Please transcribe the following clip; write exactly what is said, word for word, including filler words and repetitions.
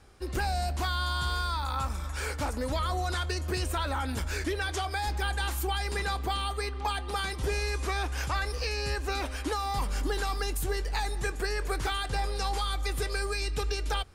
Paper, cause me want own a big piece of land in a Jamaica, that's why me no par with bad mind people and evil. No, me no mix with envy people, cause them no want to see me reach to the top.